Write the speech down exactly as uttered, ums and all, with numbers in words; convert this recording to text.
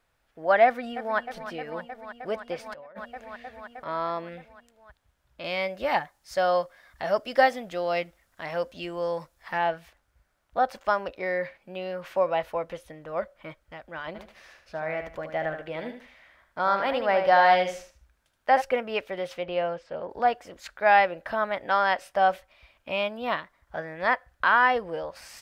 whatever you want to do with this door. Um, and yeah, so I hope you guys enjoyed. I hope you will have lots of fun with your new four by four piston door. That rhymed. Sorry, I had to point that out again. Um, anyway, guys, that's going to be it for this video. So like, subscribe, and comment, and all that stuff. And yeah, other than that, I will